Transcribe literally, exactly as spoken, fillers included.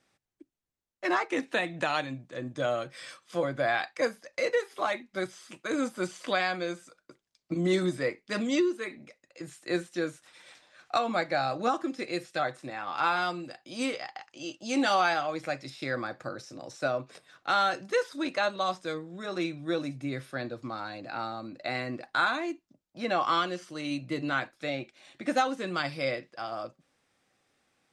And I can thank Don and, and Doug for that because it is like the this is the Slammers music. The music is is just oh my God. Welcome to It Starts Now. Um, you, you know I always like to share my personal. So uh, this week I lost a really really dear friend of mine, um, and I you know honestly did not think because I was in my head. Uh,